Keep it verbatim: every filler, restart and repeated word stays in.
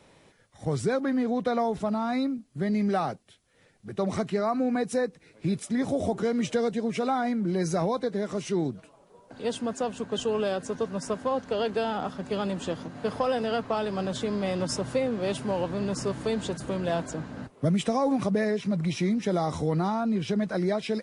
חוזר במהירות על האופניים ונמלט. בתום חקירה מאומצת הצליחו חוקרי משטרת ירושלים לזהות את החשוד. יש מצב שהוא קשור להצתות נוספות, כרגע החקירה נמשכת. ככל הנראה פעל עם אנשים נוספים ויש מעורבים נוספים שצפויים להיעצר. במשטרה ובמכבי האש מדגישים שלאחרונה נרשמת עלייה של